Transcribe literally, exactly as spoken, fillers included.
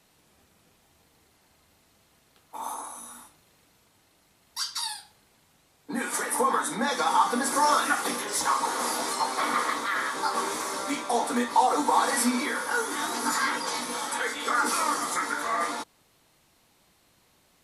New Transformers Mega Optimus Prime. Nothing can stop him. The ultimate Autobot is here.